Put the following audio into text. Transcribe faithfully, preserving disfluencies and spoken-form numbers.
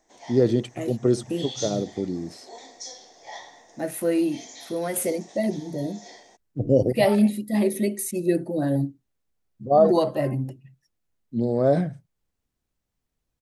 E a gente pagou um preço muito caro por isso. Mas foi, foi uma excelente pergunta, né? Porque a gente fica reflexível com ela. Uma Vai, boa pergunta. não é?